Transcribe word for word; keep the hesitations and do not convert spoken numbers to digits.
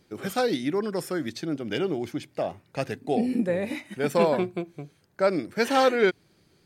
회사의 일원으로서의 위치는 좀 내려놓으시고 싶다가 됐고 네. 그래서 그러니까 회사를